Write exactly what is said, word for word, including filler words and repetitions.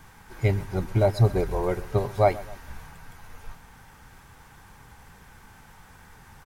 en reemplazo de Roberto Ray.